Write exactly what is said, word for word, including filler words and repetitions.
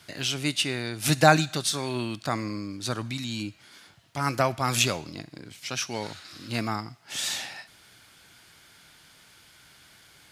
że wiecie, wydali to, co tam zarobili, Pan dał, Pan wziął, nie? Przeszło, nie ma.